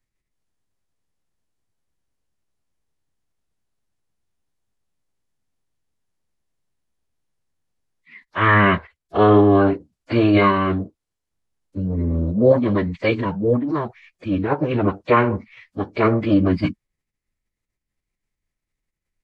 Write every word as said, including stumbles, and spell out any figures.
À, ờ, thì à, ừm, moon thì mình sẽ là moon đúng không? Thì nó có nghĩa là mặt trăng. Mặt trăng thì mình sẽ